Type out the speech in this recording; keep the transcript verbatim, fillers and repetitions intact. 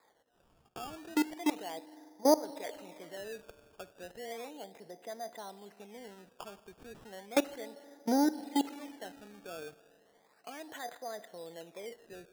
And in Trinidad, more technical are preparing into the summertime with the new constitutional election moves into the second go. I'm Pat Whitehorn, and this is